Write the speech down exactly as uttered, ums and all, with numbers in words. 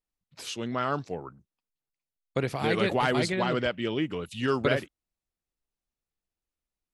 swing my arm forward. But if I get, like, why was why would that be illegal if you're ready?